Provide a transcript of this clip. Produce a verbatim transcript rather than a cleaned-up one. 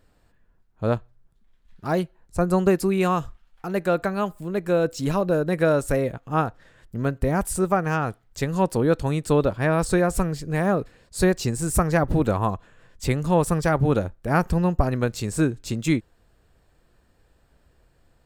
好的，来，三中队注意哦，啊，那个刚刚扶那个几号的那个谁啊，你们等一下吃饭哈，前后左右同一桌的，还有要睡要上，还有睡要寝室上下铺的哈，前后上下铺的，等一下通通把你们寝室请去。